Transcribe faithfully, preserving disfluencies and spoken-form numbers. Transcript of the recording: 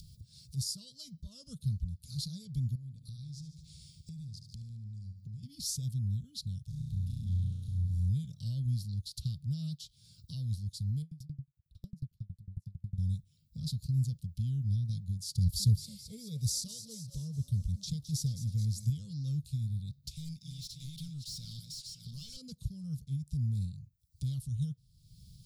The Salt Lake Barber Company. Gosh, I have been going to Isaac. It has been uh, maybe seven years now that I've been getting my hair cut. And it always looks top-notch, always looks amazing. Tons of compliments on it. It also cleans up the beard and all that good stuff. So anyway, the Salt Lake Barber Company, check this out, you guys. They are located at ten East, eight hundred South, right on the corner of eighth and Main. They offer hair